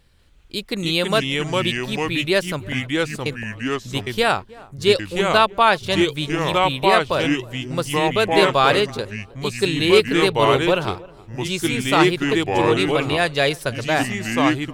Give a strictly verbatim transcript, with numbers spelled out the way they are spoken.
इक नियमत विकिपीडिया संपादक ने दिक्खेआ जे उं'दा भाशन विकिपीडिया पर मसीबत दे बारे च इक लेख दे बरोबर हा, जिसी साहित्यक चोरी मन्नेआ जाई सकदा ऐ।